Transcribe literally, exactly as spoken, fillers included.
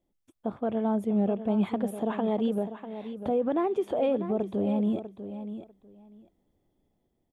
استغفر الله العظيم يا رب، يعني حاجة الصراحة غريبة. طيب انا عندي سؤال برضو يعني.